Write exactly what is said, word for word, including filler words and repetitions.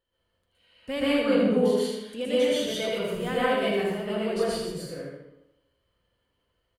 Penguin Books tiene su sede oficial en la ciudad de Westminster.